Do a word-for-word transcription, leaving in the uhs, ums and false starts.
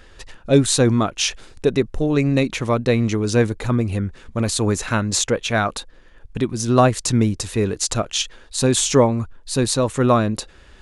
Oh, so much, that the appalling nature of our danger was overcoming him when I saw his hand stretch out. But it was life to me to feel its touch, so strong, so self-reliant.